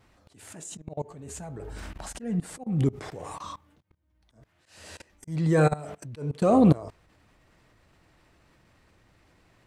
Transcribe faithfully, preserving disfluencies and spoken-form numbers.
qui est facilement reconnaissable parce qu'il a une forme de poire. Il y a Dumtorn,